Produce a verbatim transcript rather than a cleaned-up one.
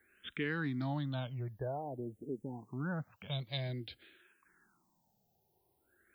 scary knowing that your dad is, is at risk, and and